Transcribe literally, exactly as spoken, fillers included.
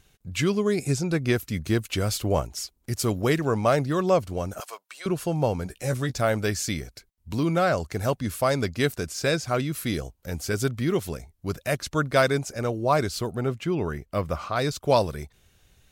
Jewelry isn't a gift you give just once. It's a way to remind your loved one of a beautiful moment every time they see it. Blue Nile can help you find the gift that says how you feel and says it beautifully, with expert guidance and a wide assortment of jewelry of the highest quality.